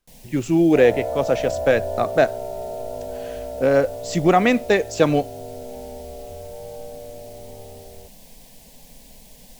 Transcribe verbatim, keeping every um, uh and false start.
chiusure, che cosa ci aspetta? Beh, eh, sicuramente siamo